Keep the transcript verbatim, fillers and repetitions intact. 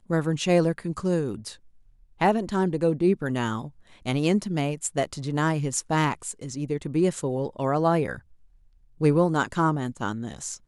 Reverend Shaler concludes, "Haven't time to go deeper now," and he intimates that to deny his facts is either to be a fool or a liar. We will not comment on this.